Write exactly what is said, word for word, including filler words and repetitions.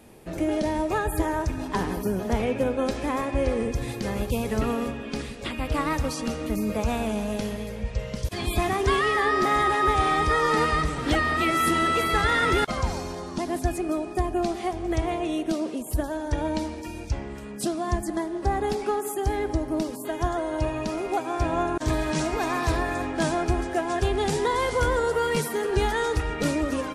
부끄러워서 아무 말도 못하는 너에게로 다가가고 싶은데 사랑이란 말함에도 느낄 수 있어요. 다가서지 못하고 헤매이고 있어. 좋아하지만 다른 곳을 보고 있어.